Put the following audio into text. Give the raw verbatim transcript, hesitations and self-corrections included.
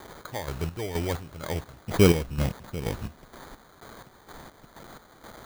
car. The door wasn't going to open. Still wasn't open. Still wasn't.